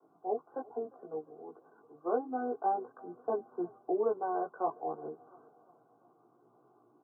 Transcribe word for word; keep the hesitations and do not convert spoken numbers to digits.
Walter Payton Award, Romo earned Consensus All-America honors.